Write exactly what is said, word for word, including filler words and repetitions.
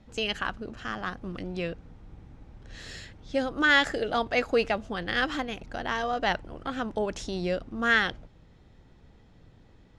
จริงค่ะคือภาระมันเยอะเยอะมากคือลองไปคุยกับหัวหน้าแผนกก็ได้ว่าแบบหนูต้องทำ โอ ที เยอะมาก